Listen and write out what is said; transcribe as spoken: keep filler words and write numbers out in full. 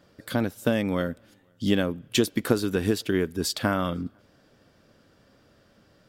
kind of thing where, you know, just because of the history of this town,